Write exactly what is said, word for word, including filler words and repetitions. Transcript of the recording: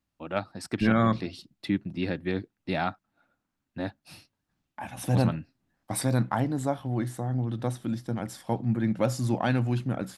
oder? Es gibt schon Ja. wirklich Typen, die halt wirklich, ja, ne, Ah, das wäre muss dann, man, was wäre dann eine Sache, wo ich sagen würde, das will ich dann als Frau unbedingt, weißt du, so eine, wo ich mir als